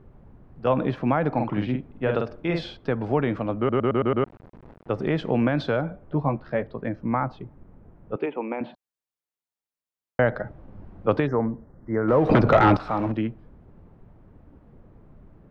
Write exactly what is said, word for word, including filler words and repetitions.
dan is voor mij de conclusie, ja, dat is ter bevordering van het burger. Dat is om mensen toegang te geven tot informatie. Dat is om mensen te werken. Dat is om dialoog met elkaar aan te gaan, om die